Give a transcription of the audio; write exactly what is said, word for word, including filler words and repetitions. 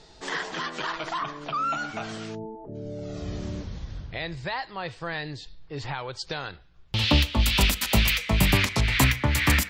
And that, my friends, is how it's done.